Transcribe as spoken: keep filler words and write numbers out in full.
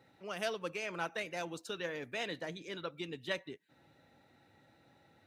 one hell of a game, and I think that was to their advantage that he ended up getting ejected.